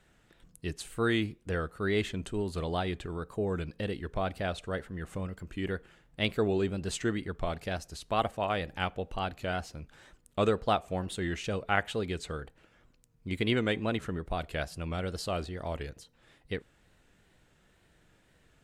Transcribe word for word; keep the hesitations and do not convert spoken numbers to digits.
It's free. There are creation tools that allow you to record and edit your podcast right from your phone or computer. Anchor will even distribute your podcast to Spotify and Apple Podcasts and other platforms so your show actually gets heard. You can even make money from your podcast, no matter the size of your audience. It